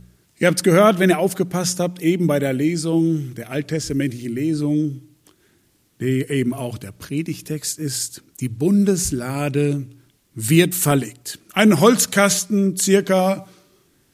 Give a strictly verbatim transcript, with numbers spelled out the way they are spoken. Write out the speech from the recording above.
Ihr habt es gehört, wenn ihr aufgepasst habt, eben bei der Lesung, der alttestamentlichen Lesung, die eben auch der Predigtext ist, die Bundeslade wird verlegt. Ein Holzkasten, circa